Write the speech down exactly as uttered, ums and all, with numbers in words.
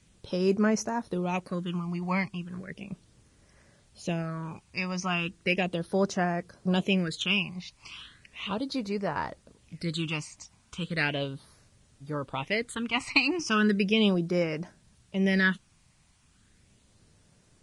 paid my staff throughout COVID when we weren't even working. So it was like they got their full check. Nothing was changed. How did you do that? Did you just take it out of your profits, I'm guessing? So in the beginning we did. And then after